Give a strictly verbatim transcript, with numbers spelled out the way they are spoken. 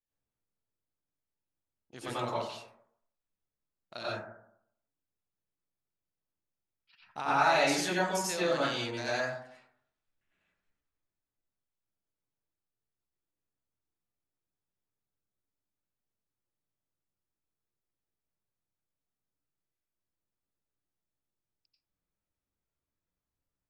Em Bangkok. É. Ah, é, isso já aconteceu no anime, né?